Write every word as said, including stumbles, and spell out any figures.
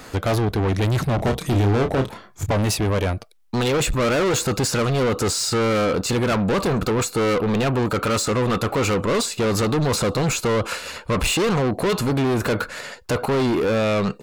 заказывают его, и для них ноу-код или лоу-код вполне себе вариант. Мне очень понравилось, что ты сравнил это с Telegram-ботами, потому что у меня был как раз ровно такой же вопрос. Я вот задумался о том, что вообще ноу-код выглядит как такой э,